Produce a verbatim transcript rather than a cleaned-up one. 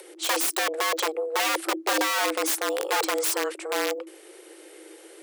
She stood rigid, well-foot beating nervously into the soft rug.